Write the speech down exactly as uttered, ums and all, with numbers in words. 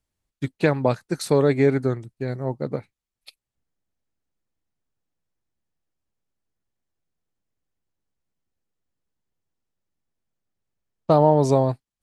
Dükkan baktık sonra geri döndük yani o kadar. Tamam o zaman.